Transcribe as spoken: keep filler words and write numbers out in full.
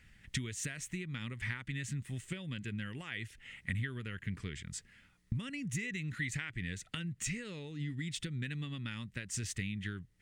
to assess the amount of happiness and fulfillment in their life, and here were their conclusions. Money did increase happiness until you reached a minimum amount that sustained your